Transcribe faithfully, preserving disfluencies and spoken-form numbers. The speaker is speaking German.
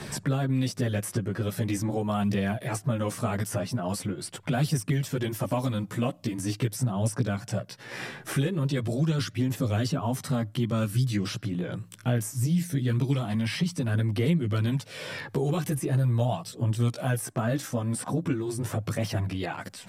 Bleiben nicht der letzte Begriff in diesem Roman, der erstmal nur Fragezeichen auslöst. Gleiches gilt für den verworrenen Plot, den sich Gibson ausgedacht hat. Flynn und ihr Bruder spielen für reiche Auftraggeber Videospiele. Als sie für ihren Bruder eine Schicht in einem Game übernimmt, beobachtet sie einen Mord und wird alsbald von skrupellosen Verbrechern gejagt.